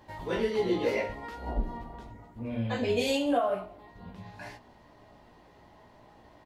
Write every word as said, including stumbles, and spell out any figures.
Ủa gì gì gì vậy? Ừ. Anh bị điên rồi.